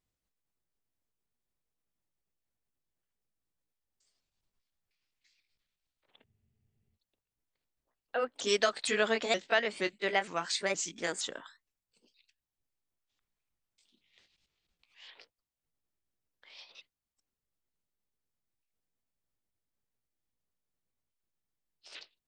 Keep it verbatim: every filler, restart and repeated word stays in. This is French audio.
Ok, donc tu ne regrettes pas le fait de l'avoir choisi, bien sûr.